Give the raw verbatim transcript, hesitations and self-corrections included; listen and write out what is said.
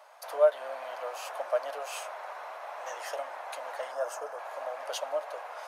vestuario y los compañeros me dijeron que me caía al suelo como un peso muerto.